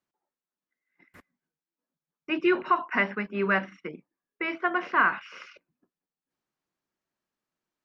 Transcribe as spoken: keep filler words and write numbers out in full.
Nid yw popeth wedi'i werthu, beth am y llall?